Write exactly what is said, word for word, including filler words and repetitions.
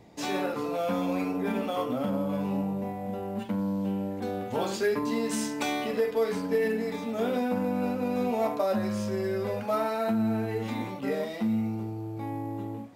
Se não engana ou não. Você disse que depois deles não apareceu mais.